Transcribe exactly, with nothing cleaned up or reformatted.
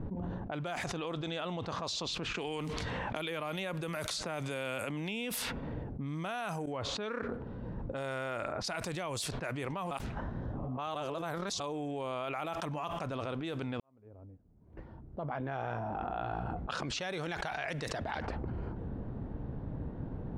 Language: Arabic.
الباحث الأردني المتخصص في الشؤون الإيرانية. أبدأ معك أستاذ منيف، ما هو سر أه سأتجاوز في التعبير ما هو أو العلاقة المعقدة الغربية بالنظام الإيراني؟ طبعا خمشاري هناك عدة أبعاد.